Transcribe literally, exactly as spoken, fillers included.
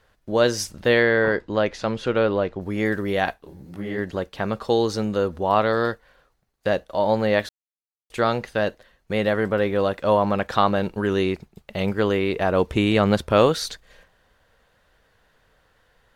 Was there like some sort of like weird react weird like chemicals in the water that only X drunk that made everybody go like, oh, I'm gonna comment really angrily at O P on this post?